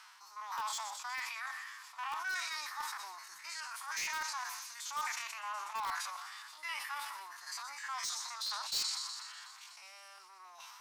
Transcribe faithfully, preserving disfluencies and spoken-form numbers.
So it's right here. I'm really getting comfortable with this. These are the first shots I've sort of taken out of the box, so I'm getting comfortable with this. Let me try some close-ups.